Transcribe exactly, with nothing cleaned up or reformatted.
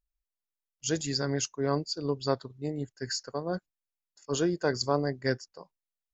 Żydzi zamieszkujący lub zatrudnieni w tych stronach tworzyli tak zwane getto.